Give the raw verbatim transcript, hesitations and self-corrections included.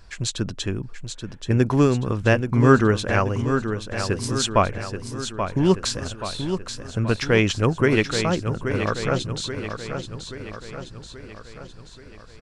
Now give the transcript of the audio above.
to the tube. In the gloom of that murderous alley sits the spider, who looks at us and betrays no great excitement at our presence.